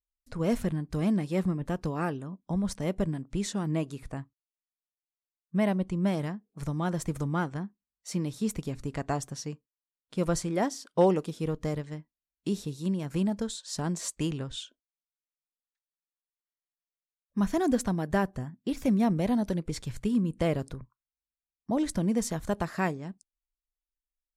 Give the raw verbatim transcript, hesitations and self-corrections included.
του έφερναν το ένα γεύμα μετά το άλλο, όμως τα έπαιρναν πίσω ανέγκυχτα. Μέρα με τη μέρα, βδομάδα στη βδομάδα, συνεχίστηκε αυτή η κατάσταση και ο βασιλιάς όλο και χειροτέρευε. Είχε γίνει αδύνατος σαν στήλος. Μαθαίνοντας τα μαντάτα, ήρθε μια μέρα να τον επισκεφτεί η μητέρα του. Μόλις τον είδε σε αυτά τα χάλια,